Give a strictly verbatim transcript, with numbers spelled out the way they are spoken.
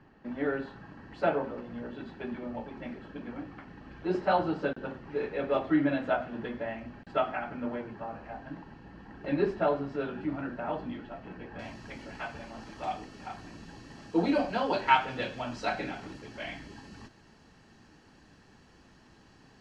years, several billion years, it's been doing what we think it's been doing. This tells us that the, the, about three minutes after the Big Bang, stuff happened the way we thought it happened. And this tells us that a few hundred thousand years after the Big Bang, things are happening like we thought it was happening. But we don't know what happened at one second after the Big Bang.